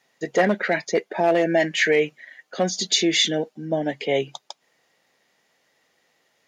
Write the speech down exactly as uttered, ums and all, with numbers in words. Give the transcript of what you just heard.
The democratic parliamentary constitutional monarchy.